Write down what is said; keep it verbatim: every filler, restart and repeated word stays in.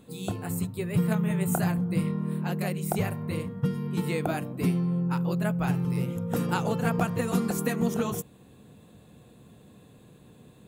aquí, así que déjame besarte, acariciarte y llevarte a otra parte, a otra parte donde estemos los